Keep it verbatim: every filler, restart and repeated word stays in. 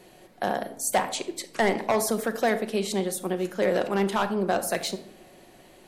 uh, statute. And also for clarification, I just want to be clear that when I'm talking about section